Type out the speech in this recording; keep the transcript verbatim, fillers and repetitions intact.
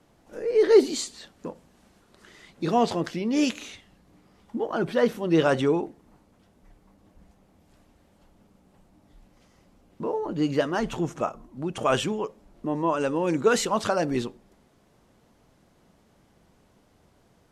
Il résiste. Bon. Il rentre en clinique. Bon, à l'hôpital, ils font des radios. Bon, des examens, ils ne trouvent pas. Au bout de trois jours, moment, la maman et le gosse, ils rentrent à la maison.